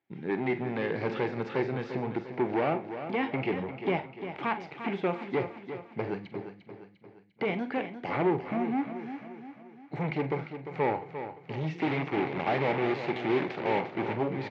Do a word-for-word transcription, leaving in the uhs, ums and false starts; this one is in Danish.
nitten halvtredserne, tresserne, Simone de Beauvoir. Ja, ja, fransk filosof. Ja, hvad hedder hendes bog? Det andet køn. Bravo. Mm-hmm. Hun kæmper for ligestilling på en række områder, seksuelt og økonomisk.